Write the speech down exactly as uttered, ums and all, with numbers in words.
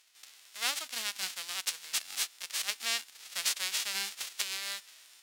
And that's what can happen for lots of reasons. Excitement, frustration, fear,